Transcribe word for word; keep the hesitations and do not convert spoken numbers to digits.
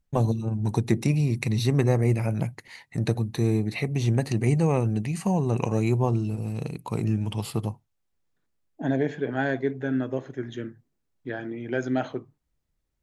ما هو ما كنت بتيجي كان الجيم ده بعيد عنك، انت كنت بتحب الجيمات البعيدة ولا النظيفة ولا القريبة ال- المتوسطة؟ انا بيفرق معايا جدا نظافة الجيم، يعني لازم اخد